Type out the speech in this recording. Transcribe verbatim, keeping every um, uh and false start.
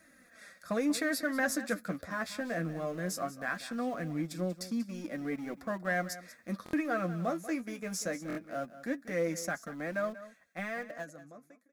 Colleen shares her message of compassion and wellness on national and regional T V and radio programs, including on a monthly vegan segment of Good Day Sacramento and as a monthly